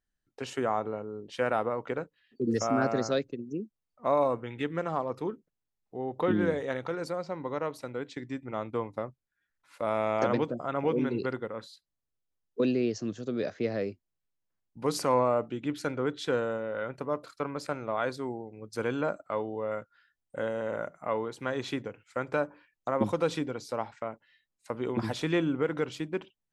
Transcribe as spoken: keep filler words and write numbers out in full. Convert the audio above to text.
تشوي على الشارع بقى وكده. اللي ف اسمها تريسايكل دي. اه بنجيب منها على طول، وكل امم يعني كل اسبوع مثلا بجرب سندوتش جديد من عندهم، فاهم؟ فانا طب انت مد... انا قول مدمن لي برجر اصلا. قول لي سندوتشاته بيبقى فيها ايه؟ بص هو بيجيب سندوتش، آه، انت بقى بتختار مثلا لو عايزه موتزاريلا او آه، او اسمها ايه شيدر. فانت انا مم. باخدها شيدر الصراحه. ف فبيقوم مم. حاشيلي البرجر شيدر،